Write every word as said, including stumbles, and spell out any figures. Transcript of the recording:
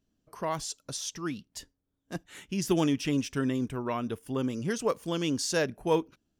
across a street. He's the one who changed her name to Rhonda Fleming. Here's what Fleming said, quote,